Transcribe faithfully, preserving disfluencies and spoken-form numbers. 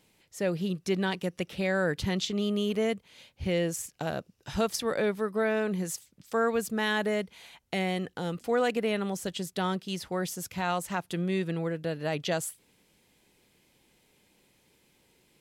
So he did not get the care or attention he needed. His uh, hoofs were overgrown. His fur was matted. And um, four-legged animals such as donkeys, horses, cows have to move in order to digest.